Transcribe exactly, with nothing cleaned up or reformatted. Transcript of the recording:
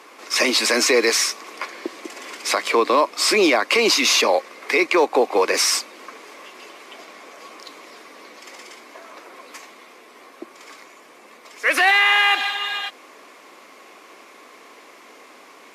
選手宣誓です。先ほどの杉谷拳士主将、帝京高校です。